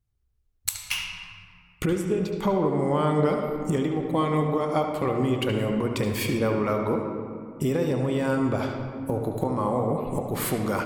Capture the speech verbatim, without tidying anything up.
Pulezidenti Paul Muwanga yali mukwano gwa Apollo Milton Obote Nfiirabulago era yamuyamba okukomawo okufuga.